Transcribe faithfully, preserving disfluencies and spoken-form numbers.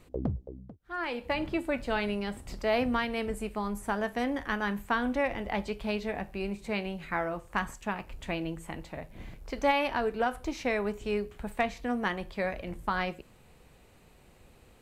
Hi, thank you for joining us today. My name is Yvonne Sullivan and I'm founder and educator of Beauty Training Harrow Fast Track Training Centre. Today I would love to share with you professional manicure in five